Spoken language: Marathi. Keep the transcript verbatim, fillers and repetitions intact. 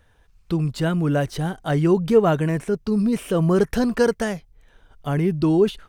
तुमच्या मुलाच्या अयोग्य वागण्याचं तुम्ही समर्थन करताय आणि दोष